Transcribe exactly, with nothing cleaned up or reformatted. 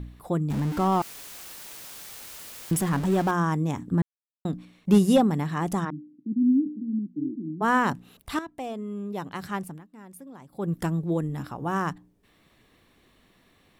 คนเนี่ยมันก็สถานพยาบาลเนี่ยมันดีเยี่ยมอะนะคะอาจารย์ว่าถ้าเป็นอย่างอาคารสำนักงานซึ่งหลายคนกังวลนะคะว่า